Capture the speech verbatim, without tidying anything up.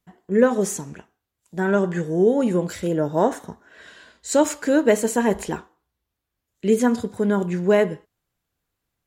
leur ressemble. Dans leur bureau, ils vont créer leur offre, sauf que ben, ça s'arrête là. Les entrepreneurs du web